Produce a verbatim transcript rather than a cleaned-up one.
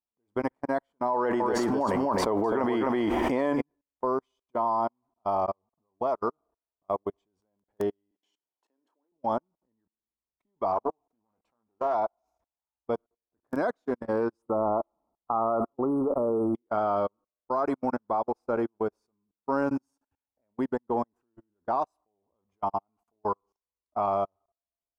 There's been a connection already, already this, morning. this morning. So we're so going to be in First John uh, letter, uh, which is in page ten twenty-one in your Bible. If you want to turn to that. But the connection is that I believe a uh, Friday morning Bible study with some friends, and we've been going through the Gospel of John for uh,